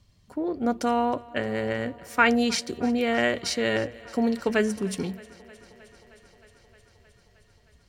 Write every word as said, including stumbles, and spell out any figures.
Ku, no to e, fajnie, jeśli umie się komunikować z ludźmi.